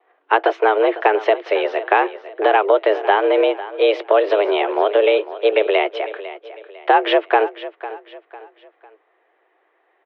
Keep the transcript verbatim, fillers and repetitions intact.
От основных концепций языка до работы с данными и использования модулей и библиотек. Также в кон...